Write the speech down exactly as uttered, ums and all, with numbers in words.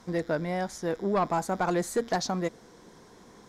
de commerce ou en passant par le site de la Chambre des